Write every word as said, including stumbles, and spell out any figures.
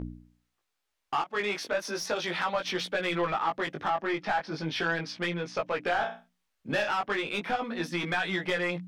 Operating expenses tells you how much you're spending in order to operate the property, taxes, insurance, maintenance, stuff like that. Net operating income is the amount you're getting